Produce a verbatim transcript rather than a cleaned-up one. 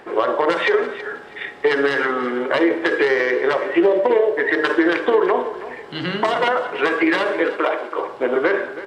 Banco Nación, en, el, ahí, en la oficina de Bo, que siempre tiene el turno, uh-huh. para retirar el plástico, ¿me entendés?